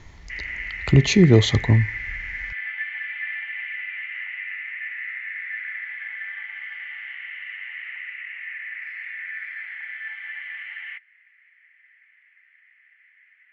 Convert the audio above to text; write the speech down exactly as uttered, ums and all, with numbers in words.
включи велсаком